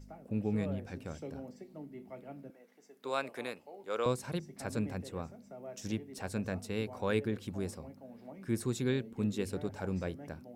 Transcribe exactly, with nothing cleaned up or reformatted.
공공연히 밝혀왔다. 또한 그는 여러 사립자선단체와 주립자선단체에 거액을 기부해서 그 소식을 본지에서도 다룬 바 있다.